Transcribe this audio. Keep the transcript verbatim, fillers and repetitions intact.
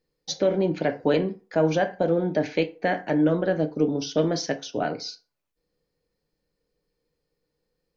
Trastorn infreqüent causat per un defecte en nombre de cromosomes sexuals.